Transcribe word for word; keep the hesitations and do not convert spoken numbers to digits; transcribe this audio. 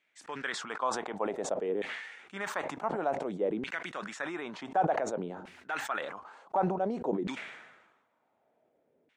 rispondere sulle cose che volete sapere. In effetti, proprio l'altro ieri mi capitò di salire in città da casa mia, dal falero, quando un amico veduto